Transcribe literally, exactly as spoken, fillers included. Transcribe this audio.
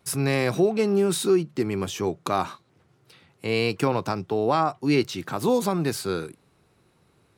ですね。方言ニュースいってみましょうか。えー、今日の担当は植地和夫さんです。